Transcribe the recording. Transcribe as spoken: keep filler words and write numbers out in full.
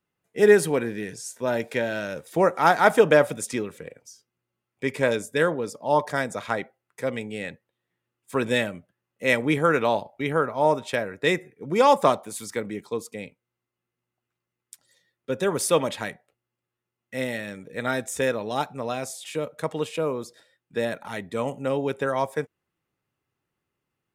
It is what it is. Like, uh, for I, I feel bad for the Steeler fans because there was all kinds of hype coming in for them, and we heard it all. We heard all the chatter. They we all thought this was going to be a close game, but there was so much hype, and and I'd said a lot in the last show, couple of shows that I don't know what their offense.